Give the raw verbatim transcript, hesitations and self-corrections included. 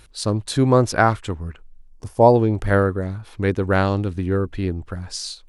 Some two months afterward, the following paragraph made the round of the European press.